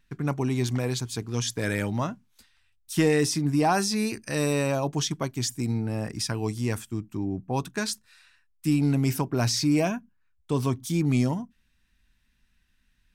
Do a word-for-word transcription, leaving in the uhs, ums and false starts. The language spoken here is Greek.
πριν από λίγες μέρες από τις εκδόσεις Στερέωμα και συνδυάζει, ε, όπως είπα και στην εισαγωγή αυτού του podcast, την μυθοπλασία, το δοκίμιο